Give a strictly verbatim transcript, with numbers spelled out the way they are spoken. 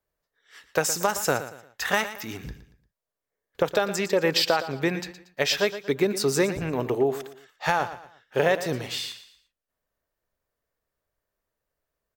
Das Wasser trägt ihn. Doch dann sieht er den starken Wind, erschrickt, beginnt zu sinken und ruft: Herr, rette mich!